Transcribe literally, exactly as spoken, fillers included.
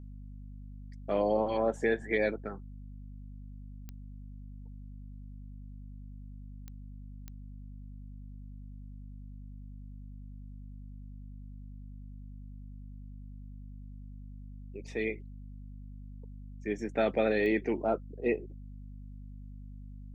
Oh, sí es cierto. Sí, sí, sí estaba padre. Y tú, ah, eh,